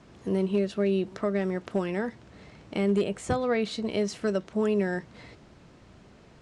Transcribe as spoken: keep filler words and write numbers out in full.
And then here's where you program your pointer. And the acceleration is for the pointer